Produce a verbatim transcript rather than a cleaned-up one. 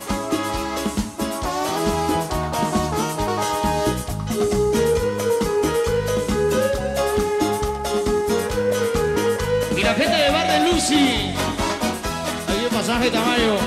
Y la gente de Bar de Lucy, ahí en Pasaje Tamayo.